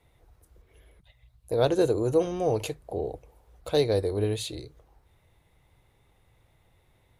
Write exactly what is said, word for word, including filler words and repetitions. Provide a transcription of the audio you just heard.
だからある程度うどんも結構海外で売れるし、